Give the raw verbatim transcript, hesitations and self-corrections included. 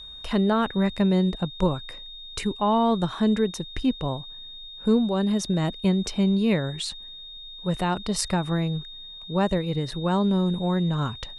cannot recommend a book to all the hundreds of people whom one has met in ten years without discovering whether it is well known or not.